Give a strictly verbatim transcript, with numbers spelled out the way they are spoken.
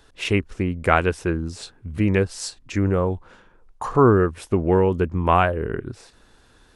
shapely goddesses, Venus, Juno, curves the world admires.